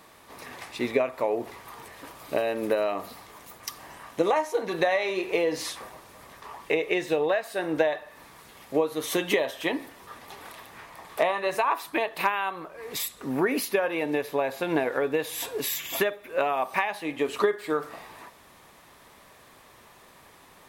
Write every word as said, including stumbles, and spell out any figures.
She's got a cold. And uh, the lesson today is, is a lesson that was a suggestion. And as I've spent time restudying this lesson, or this uh, passage of Scripture,